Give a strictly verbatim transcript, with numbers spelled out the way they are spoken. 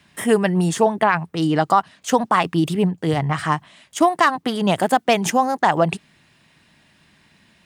คือมันมีช่วงกลางปีแล้วก็ช่วงปลายปีที่พิมพ์เตือนนะคะช่วงกลางปีเนี่ยก็จะเป็นช่วงตั้งแต่วันที่